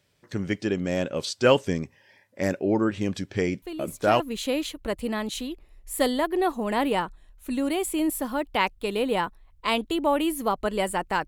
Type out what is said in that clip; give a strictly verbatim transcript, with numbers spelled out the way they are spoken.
convicted a man of stealthing and ordered him to pay फिलिसच्या विशेष प्रथिनांशी संलग्न होणाऱ्या फ्लुरेसिनसह tag केलेल्या antibodies वापरल्या जातात.